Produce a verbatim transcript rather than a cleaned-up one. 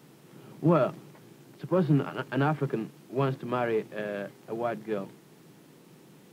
Well, supposing an, an African wants to marry uh, a white girl,